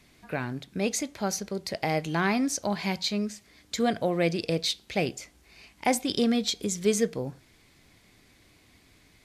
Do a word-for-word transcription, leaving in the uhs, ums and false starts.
Background makes it possible to add lines or hatchings to an already etched plate, as the image is visible.